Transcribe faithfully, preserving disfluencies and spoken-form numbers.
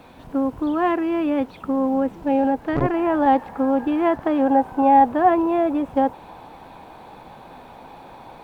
Штуку варьячку, восьмою на тарелочку, девятою на снядание, десятую